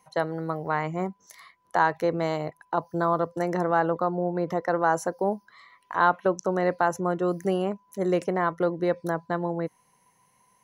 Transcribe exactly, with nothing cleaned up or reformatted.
जामुन मंगवाए हैं ताकि मैं अपना और अपने घर वालों का मुंह मीठा करवा सकूं। आप लोग तो मेरे पास मौजूद नहीं हैं, लेकिन आप लोग भी अपना अपना मुंह मीठा